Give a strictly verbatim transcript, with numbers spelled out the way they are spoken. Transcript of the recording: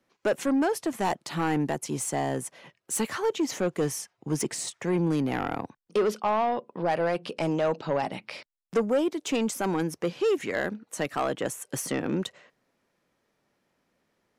But for most of that time, Betsy says, psychology's focus was extremely narrow. It was all rhetoric and no poetic. The way to change someone's behavior, psychologists assumed,